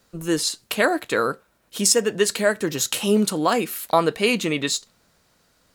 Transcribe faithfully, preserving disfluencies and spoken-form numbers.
this character, he said that this character just came to life on the page, and he just